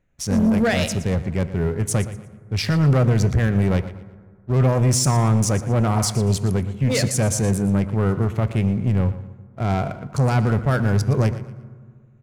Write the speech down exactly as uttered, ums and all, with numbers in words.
and like, right. that's what they have to get through. It's like the Sherman Brothers apparently like wrote all these songs, like won Oscars, were like huge yeah. successes, and like we're we're fucking you know uh, collaborative partners. But like